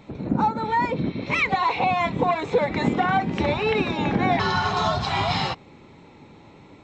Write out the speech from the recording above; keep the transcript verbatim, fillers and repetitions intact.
All the way, and a hand for circus dog J D.